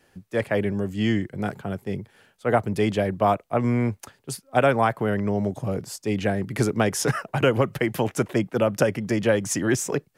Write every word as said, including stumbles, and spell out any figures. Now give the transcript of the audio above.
decade in review and that kind of thing. So I got up and D J'd, but I'm just, I don't like wearing normal clothes DJing because it makes, I don't want people to think that I'm taking DJing seriously.